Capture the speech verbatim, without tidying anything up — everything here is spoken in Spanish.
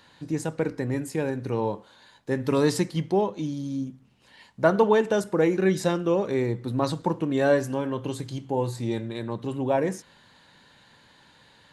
sentí esa pertenencia dentro, dentro de ese equipo y dando vueltas por ahí revisando eh, pues más oportunidades, ¿no? En otros equipos y en, en otros lugares.